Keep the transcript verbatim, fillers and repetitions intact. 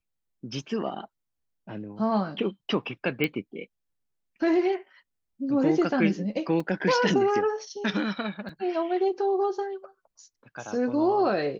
実は、あの、は今日、今日結果出てて、い。えー、もう出合てたんです格、ね。え、合格しわあ、たん素です晴よ。らしい。え、おめでとうございます。だから、すこの、ごい。